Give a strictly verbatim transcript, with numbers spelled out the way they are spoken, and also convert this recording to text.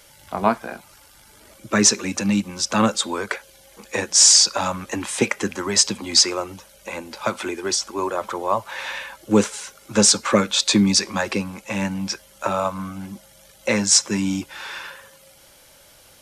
I like that. Basically, Dunedin's done its work. It's um, infected the rest of New Zealand, and hopefully the rest of the world after a while, with this approach to music making. And um, as the